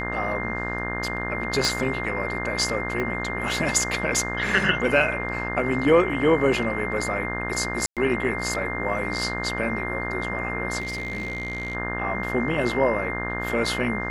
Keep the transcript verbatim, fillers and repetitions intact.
Um, I mean, just thinking about it, I start dreaming, to be honest. Cause, but that, I mean, your your version of it was like, it's it's really good. It's like wise spending of those one hundred sixty million. Um, for me as well, like first thing